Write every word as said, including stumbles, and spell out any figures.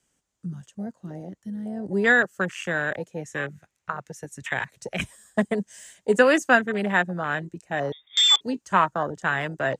much more quiet than I am. We are for sure a case of opposites attract. And it's always fun for me to have him on because we talk all the time, but